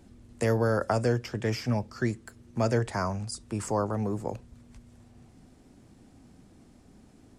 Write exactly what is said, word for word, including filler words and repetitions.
There were other traditional Creek mother towns before removal.